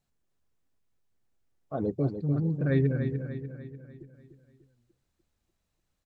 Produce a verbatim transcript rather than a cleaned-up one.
Vale, vale, Costumbre y tradición.